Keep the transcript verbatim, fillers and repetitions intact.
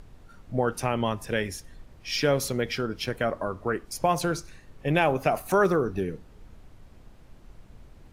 more time on today's show. So make sure to check out our great sponsors. And now, without further ado,